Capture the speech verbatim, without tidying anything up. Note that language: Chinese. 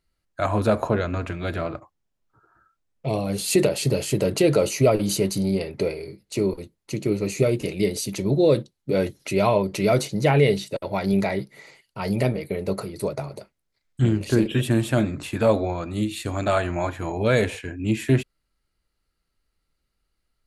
然后再扩展到整个教导。呃，是的，是的，是的，这个需要一些经验，对，就就就是说需要一点练习，只不过呃，只要只要勤加练习的话，应该啊，应该每个人都可以做到的。嗯，嗯，对，是。之前像你提到过你喜欢打羽毛球，我也是。你是